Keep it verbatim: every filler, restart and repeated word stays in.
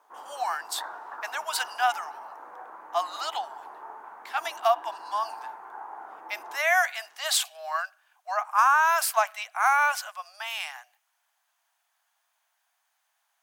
horns, and there was another one, a little one, coming up among them. And there in this horn were eyes like the eyes of a man,